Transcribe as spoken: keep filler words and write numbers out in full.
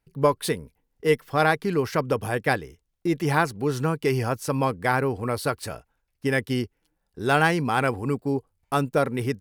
kickboxing एक फराकिलो शब्द भएकाले इतिहास बुझ्न केही हदसम्म गाह्रो हुन सक्छ किनकि लडाइँ मानव हुनुको अन्तर्निहित